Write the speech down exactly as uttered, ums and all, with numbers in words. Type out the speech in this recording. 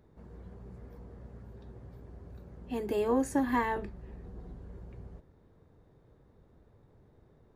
And they also have